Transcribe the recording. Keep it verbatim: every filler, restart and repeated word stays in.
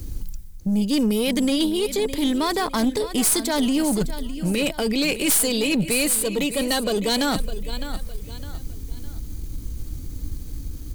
मिगी मेद नहीं ही जे फिल्मा दा अंत इस चाल्ली होग। मैं अगले हिस्से लेई बेसब्री कन्नै बलगा ना।